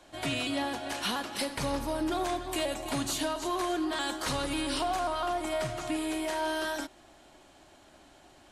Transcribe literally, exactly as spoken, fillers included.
पिया हाथे कवनो के कुछबो ना खोई हो ये पिया।